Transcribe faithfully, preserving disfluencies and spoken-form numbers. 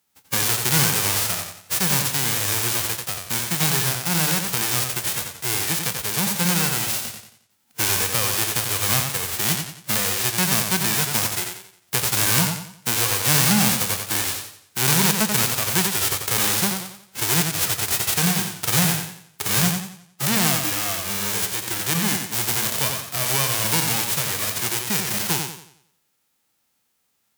Mais votre livre est devant ça. Mais ne vous en faites pas. Nous suivons déjà un à l'autre les instructions. Et jusqu'à présent, ça nous a réussi. Je n'ai pas osé faire de remarques à Ophélie, mais j'étais un peu désappointé. Personnellement, j'aurais bien aimé en savoir plus. Je ne voulais pas que notre arbuste soit comme les autres. Je voulais qu'il soit exceptionnel, quand même. Tout de même. Bien, bien, c'est que le début, vous pouvez me croire. Avoir un roman de salle et maturité est une chose.